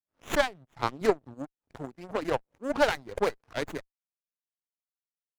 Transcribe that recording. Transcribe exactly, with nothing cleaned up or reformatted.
擅长用毒，普丁会用，乌克兰也会，而且